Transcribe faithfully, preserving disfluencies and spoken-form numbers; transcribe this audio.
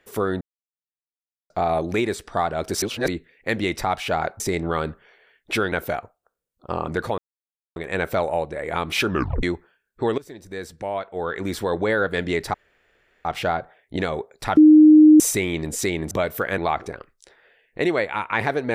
for uh, latest product, the N B A Top Shot insane run during N F L. Um, they're calling it N F L All Day. I'm sure many of you who are listening to this bought or at least were aware of N B A Top, top Shot. You know, Top insane, insane, but for N lockdown. Anyway, I, I haven't met